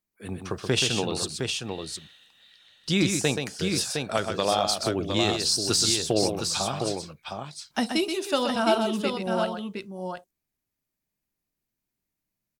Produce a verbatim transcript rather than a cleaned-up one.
in, in professionalism. professionalism. Do you, do you think, think do you think over the last four years, years this has fallen, this apart? fallen apart? I think it fell apart a little bit more.